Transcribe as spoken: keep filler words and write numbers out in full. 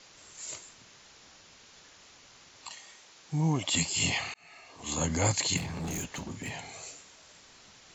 мультики загадки на ютубе